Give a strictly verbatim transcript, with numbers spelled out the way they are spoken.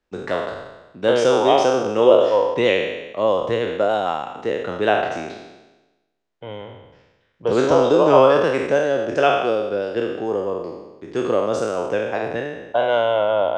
ده بسبب إيه؟ بسبب إن هو اه تعب اه تعب بقى تعب كان بيلعب كتير. مم. طب بس انت هو من ضمن الصراحة هواياتك التانية بتلعب ب- غير الكورة برضه بتقرأ مثلا أو تعمل حاجة تانية؟ انا